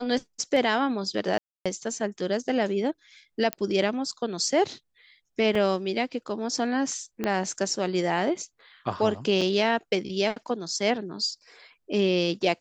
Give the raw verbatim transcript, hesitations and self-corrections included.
no esperábamos, ¿verdad? A estas alturas de la vida la pudiéramos conocer, pero mira que cómo son las, las casualidades, Ajá. porque ella pedía conocernos, eh, ya